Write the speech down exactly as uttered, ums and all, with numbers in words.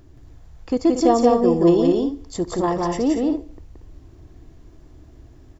Could you tell me the way to Clive Street?